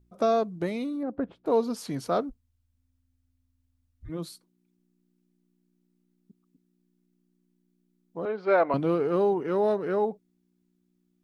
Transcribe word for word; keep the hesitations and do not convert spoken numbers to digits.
tá bem apetitoso assim, sabe? Meus- Pois é, mano. Eu, eu, eu, eu